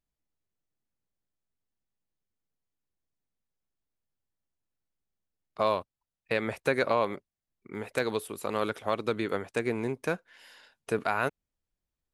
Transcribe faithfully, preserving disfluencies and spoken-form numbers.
اه هي محتاجة اه محتاجة، بص بص انا هقول لك الحوار ده بيبقى محتاج ان انت تبقى